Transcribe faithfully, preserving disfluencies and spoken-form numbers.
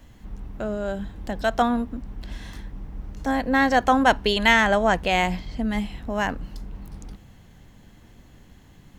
เออแต่ก็ต้องน่าจะต้องแบบปีหน้าแล้วว่ะแกใช่ไหมเพราะว่า